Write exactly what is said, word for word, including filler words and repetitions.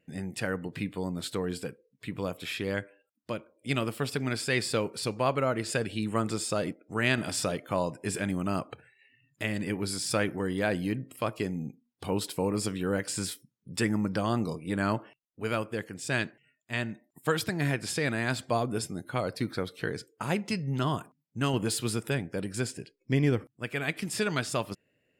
and terrible people and the stories that people have to share. But, you know, the first thing I'm going to say, so so Bob had already said he runs a site, ran a site called Is Anyone Up? And it was a site where, yeah, you'd fucking post photos of your ex's dingamadongle, you know, without their consent. And first thing I had to say, and I asked Bob this in the car too, because I was curious, I did not know this was a thing that existed. Me neither. Like, and I consider myself a